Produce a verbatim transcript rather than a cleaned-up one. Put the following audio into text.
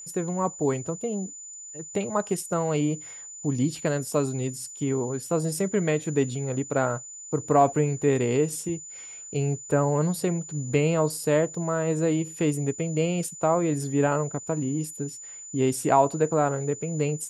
teve um apoio. Então tem, tem uma questão aí política, né, dos Estados Unidos, que os Estados Unidos sempre mete o dedinho ali para o próprio interesse. Então eu não sei muito bem ao certo, mas aí fez independência e tal, e eles viraram capitalistas, e aí se autodeclararam independentes.